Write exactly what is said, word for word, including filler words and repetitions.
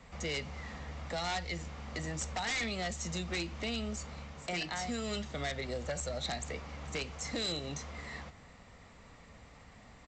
God is, is inspiring us to do great things. Stay and tuned I, for my videos. That's what I was trying to say. Stay tuned.